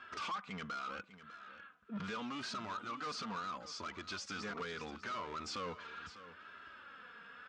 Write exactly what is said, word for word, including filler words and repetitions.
talking about it, they'll move somewhere, they'll go somewhere else. Like, it just is yeah. the way it'll go. And so